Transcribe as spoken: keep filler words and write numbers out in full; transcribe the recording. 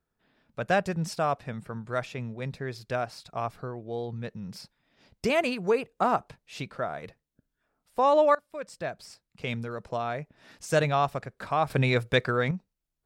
But that didn't stop him from brushing winter's dust off her wool mittens. "Danny, wait up!" she cried. "Follow our footsteps," came the reply, setting off a cacophony of bickering.